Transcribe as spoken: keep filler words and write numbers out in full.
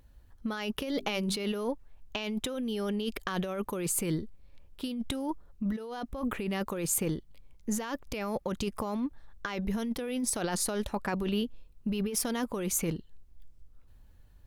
Michelangelo এণ্টনিওনিক আদৰ কৰিছিল কিন্তু ব্ল'-আপক ঘৃণা কৰিছিল, যাক তেওঁ অতি কম আভ্যন্তৰীণ চলাচল থকা বুলি বিবেচনা কৰিছিল।